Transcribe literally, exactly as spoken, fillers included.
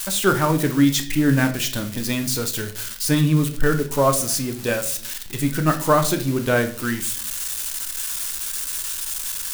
asked her how he could reach Pir Napishtim, his ancestor, saying he was prepared to cross the Sea of Death. If he could not cross it, he would die of grief.